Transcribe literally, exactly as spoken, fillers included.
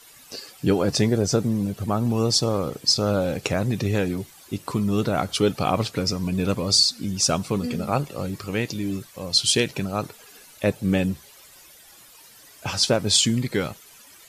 Jo, jeg tænker da sådan på mange måder, så, så er kernen i det her jo ikke kun noget, der er aktuelt på arbejdspladser, men netop også i samfundet mm. generelt, og i privatlivet og socialt generelt, at man har svært ved at synliggøre